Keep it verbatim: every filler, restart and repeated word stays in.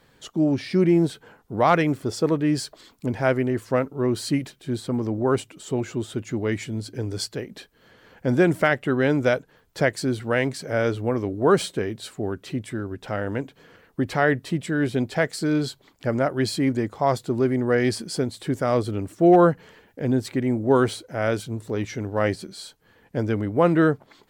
school shootings, rotting facilities, and having a front row seat to some of the worst social situations in the state. And then factor in that Texas ranks as one of the worst states for teacher retirement. Retired teachers in Texas have not received a cost of living raise since two thousand four, and it's getting worse as inflation rises. And then we wonder,